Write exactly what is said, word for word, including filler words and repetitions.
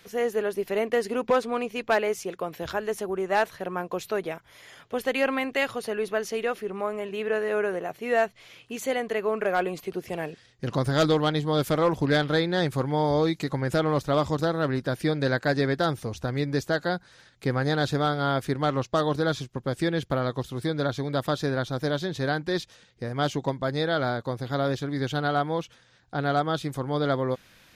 de los diferentes grupos municipales y el concejal de Seguridad, Germán Costoya. Posteriormente, José Luis Balseiro firmó en el libro de oro de la ciudad y se le entregó un regalo institucional. El concejal de urbanismo de Ferrol, Julián Reina, informó hoy que comenzaron los trabajos de rehabilitación de la calle Betanzos. También destaca que mañana se van a firmar los pagos de las expropiaciones para la construcción de la segunda fase de las aceras en Serantes y además su compañera, la concejala de Servicios Ana Lamos, Ana Lamas, informó de la evaluación